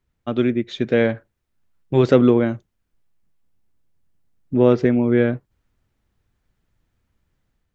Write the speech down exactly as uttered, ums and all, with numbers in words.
माधुरी दीक्षित है, वो सब लोग हैं। बहुत सही मूवी है।